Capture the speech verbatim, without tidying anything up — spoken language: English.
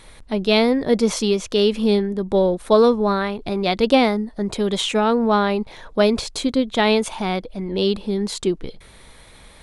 Again Odysseus gave him the bowl full of wine, and yet again, until the strong wine went to the giant's head and made him stupid.